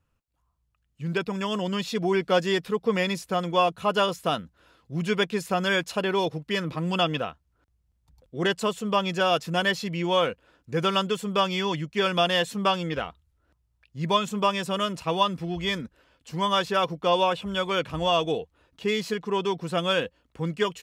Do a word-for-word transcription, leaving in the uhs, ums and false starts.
윤 대통령은 오는 십오일까지 투르크메니스탄과 카자흐스탄, 우즈베키스탄을 차례로 국빈 방문합니다. 올해 첫 순방이자 지난해 십이월 네덜란드 순방 이후 육 개월 만에 순방입니다. 이번 순방에서는 자원 부국인 중앙아시아 국가와 협력을 강화하고 K 실크로드 구상을 본격